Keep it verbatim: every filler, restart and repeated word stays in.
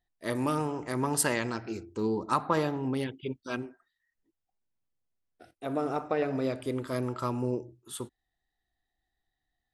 Emang emang seenak itu? Apa yang meyakinkan emang apa yang meyakinkan kamu sup